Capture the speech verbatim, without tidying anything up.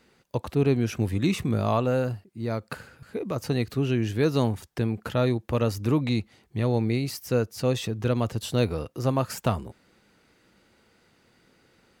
o którym już mówiliśmy, ale jak chyba co niektórzy już wiedzą, w tym kraju po raz drugi miało miejsce coś dramatycznego – zamach stanu.